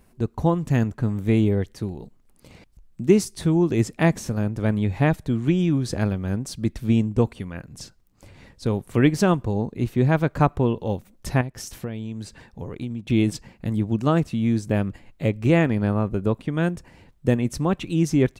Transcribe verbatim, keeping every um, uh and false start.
the content conveyor tool. This tool is excellent when you have to reuse elements between documents. So, for example, if you have a couple of text frames or images and you would like to use them again in another document, then it's much easier to